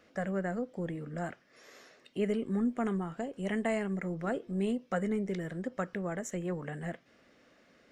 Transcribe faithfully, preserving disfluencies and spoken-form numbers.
தருவதாக கூறியுள்ளார். இதில் முன்பணமாக இரண்டாயிரம் ரூபாய் மே பதினைந்திலிருந்து பட்டுவாடா செய்ய உள்ளனர்.